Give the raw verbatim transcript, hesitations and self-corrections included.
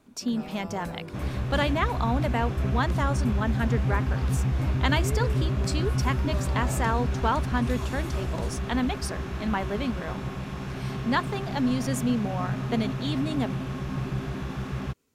nineteen pandemic, but I now own about one thousand one hundred records, and I still keep two Technics S L twelve hundred turntables and a mixer in my living room. Nothing amuses me more than an evening of